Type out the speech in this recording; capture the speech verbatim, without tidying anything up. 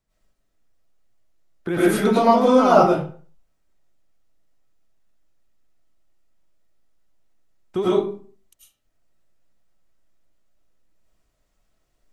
Prefiro tomar uma bananada. Tu, Tu,